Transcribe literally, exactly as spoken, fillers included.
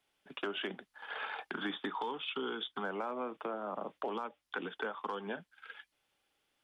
δικαιοσύνη. Δυστυχώς στην Ελλάδα τα πολλά τελευταία χρόνια